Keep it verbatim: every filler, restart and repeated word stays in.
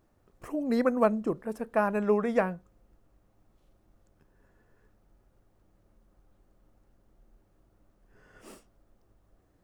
พรุ่งนี้มันวันหยุดราชการนั้นรู้หรือยัง